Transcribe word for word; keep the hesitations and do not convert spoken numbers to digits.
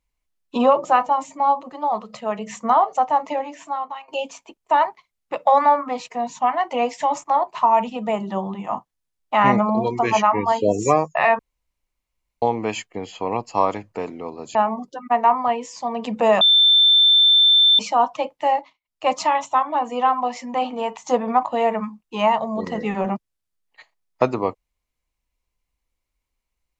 Yok, zaten sınav bugün oldu, teorik sınav. Zaten teorik sınavdan geçtikten bir on on beş gün sonra direksiyon sınavı tarihi belli oluyor. Hı, Yani on beş muhtemelen gün Mayıs, sonra e, on beş gün sonra tarih belli olacak. yani muhtemelen Mayıs sonu gibi. İnşallah tekte geçersem Haziran başında ehliyeti cebime koyarım diye umut Hı. ediyorum. Hadi bak.